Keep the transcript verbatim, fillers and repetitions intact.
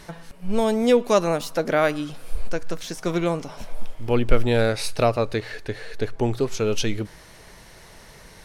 No nie układa nam się ta gra i tak to wszystko wygląda. Boli pewnie strata tych, tych, tych punktów, czy raczej ich